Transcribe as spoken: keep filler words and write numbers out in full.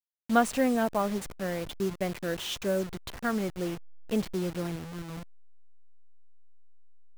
Mustering up all his courage, the adventurer strode determinedly into the adjoining room.